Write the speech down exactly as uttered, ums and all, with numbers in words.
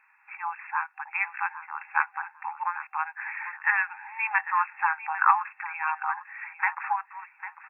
Finnországban, Dél-Franciaországban, Provence-ban, Németországban, Ausztriában megfordult,